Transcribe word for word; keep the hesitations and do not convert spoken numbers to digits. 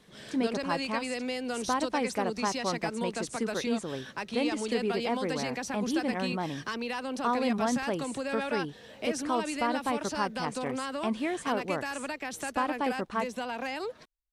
Doncs hem de dir que, evidentment, tota aquesta notícia ha aixecat molta expectació aquí a Mollet, perquè hi ha molta gent que s'ha acostat aquí a mirar el que havia passat. Com podeu veure, és molt evident la força del tornado en aquest arbre que ha estat arrencat des de l'arrel.